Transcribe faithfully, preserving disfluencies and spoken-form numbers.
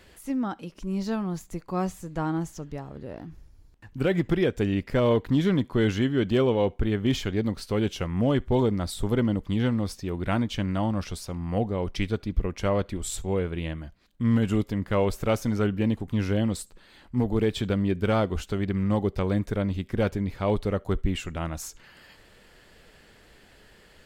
i književnosti koja se danas objavljuje. Dragi prijatelji, kao književnik koji je živio i djelovao prije više od jednog stoljeća, moj pogled na suvremenu književnost je ograničen na ono što sam mogao čitati i proučavati u svoje vrijeme. Međutim, kao strastveni zaljubljenik u književnost, mogu reći da mi je drago što vidim mnogo talentiranih i kreativnih autora koji pišu danas.